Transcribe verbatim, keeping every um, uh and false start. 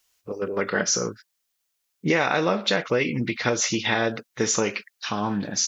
a little aggressive. Yeah, I love Jack Layton because he had this like calmness